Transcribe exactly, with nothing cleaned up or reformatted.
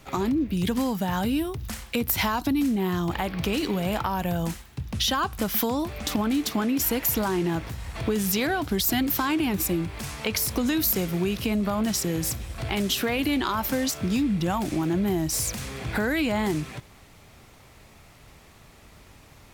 Unbeatable value? It's happening now at Gateway Auto. Shop the full twenty twenty-six lineup with zero percent financing, exclusive weekend bonuses, and trade-in offers you don't want to miss. Hurry in.